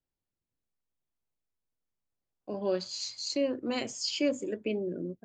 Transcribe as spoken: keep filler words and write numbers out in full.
โอ้โฮ ช ชื่อ แม่ ชื่อศิลปินเหรอ?